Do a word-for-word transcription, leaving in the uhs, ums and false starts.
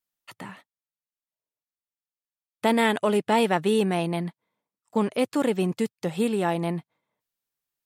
Tänään oli päivä viimeinen, kun eturivin tyttö Hiljainen